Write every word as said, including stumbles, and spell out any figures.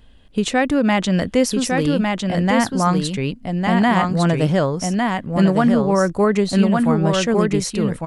He tried to imagine that this he was tried Lee, to imagine and that, that Longstreet, and that, and that one of the hills, and that one and the one who wore a gorgeous and uniform was Shirley B. Stewart.